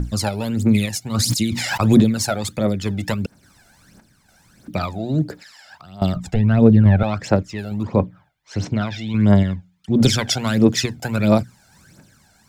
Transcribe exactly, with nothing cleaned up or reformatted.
naozaj len v miestnosti a budeme sa rozprávať, že by tam dal pavúk. A v tej návodenej relaxácii jednoducho sa snažíme udržať čo najdlhšie ten relax